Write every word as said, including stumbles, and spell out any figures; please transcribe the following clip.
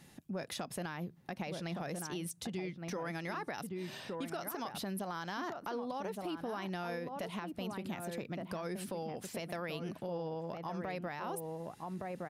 workshops and I occasionally workshops host is to do drawing on your eyebrows. You've got some options, Alana. A lot of people I know that have been through cancer treatment go for feathering or ombre brows.